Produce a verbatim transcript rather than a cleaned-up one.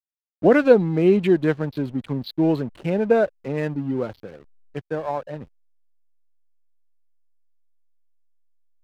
What are the major differences between schools in Canada and the U S A, if there are any?